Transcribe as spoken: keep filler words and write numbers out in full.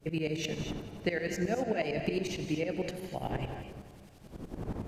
Aviation. There is no way a bee should be able to fly.